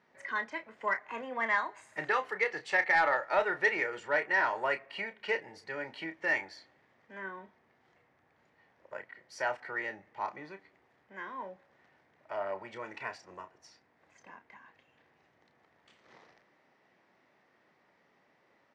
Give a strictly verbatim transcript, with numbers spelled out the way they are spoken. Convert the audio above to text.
content before anyone else. And don't forget to check out our other videos right now, like cute kittens doing cute things. No. Like South Korean pop music? No. Uh, we joined the cast of the Muppets. Stop talking.